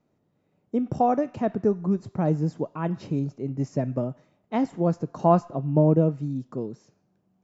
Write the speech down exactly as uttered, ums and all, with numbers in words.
imported capital goods prices were unchanged in December as was the cost of motor vehicles